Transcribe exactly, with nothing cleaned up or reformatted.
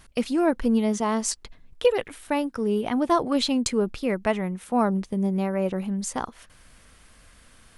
If your opinion is asked, give it frankly and without wishing to appear better informed than the narrator himself.